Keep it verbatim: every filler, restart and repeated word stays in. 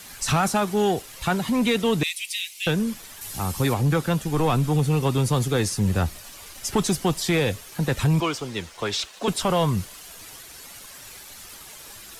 사사구 단 한 개도 내주지 않는 아, 거의 완벽한 투구로 완봉승을 거둔 선수가 있습니다. 스포츠 스포츠의 한때 단골 손님, 거의 식구처럼